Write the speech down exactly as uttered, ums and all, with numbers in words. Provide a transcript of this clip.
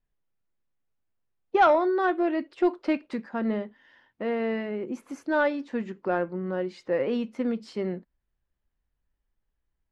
Ya onlar böyle çok tek tük hani e, istisnai çocuklar bunlar işte eğitim için.